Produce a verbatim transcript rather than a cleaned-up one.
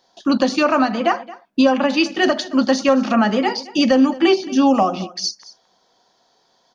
explotació ramadera i el Registre d'Explotacions Ramaderes i de Nuclis Zoològics.